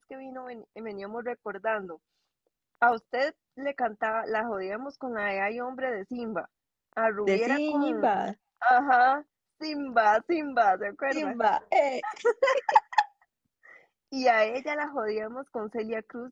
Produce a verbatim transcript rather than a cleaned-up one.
que vino ven- veníamos recordando. A usted le cantaba, la jodíamos con la de Ay hombre de Simba. A De Rubiera con, Simba, ajá, Simba, Simba, ¿se acuerda? Simba, eh. Y a ella la jodíamos con Celia Cruz